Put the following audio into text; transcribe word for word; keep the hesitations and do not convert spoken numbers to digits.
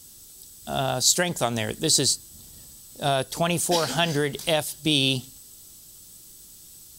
uh, strength on there. This is uh, twenty-four hundred F B